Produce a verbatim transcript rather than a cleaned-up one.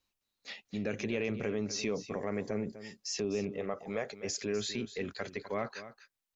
Indarkeriaren prebentzio programetan zeuden emakumeak, esklerosi elkartekoak...